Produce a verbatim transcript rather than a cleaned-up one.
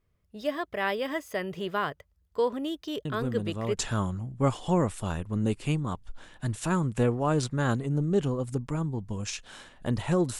यह प्रायः संधिवात, कोहनी की अंग विकृति। The women of our town were horrified when they came up and found their wise man in the middle of the bramble bush and held